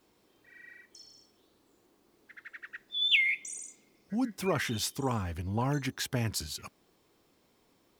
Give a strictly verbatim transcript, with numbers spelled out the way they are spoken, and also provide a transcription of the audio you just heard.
Wood thrushes thrive in large expanses of